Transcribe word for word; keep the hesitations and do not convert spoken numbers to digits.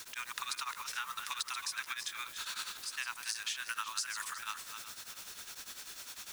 doing a postdoc with him, and the postdoc segued into a staff position, and I was there for about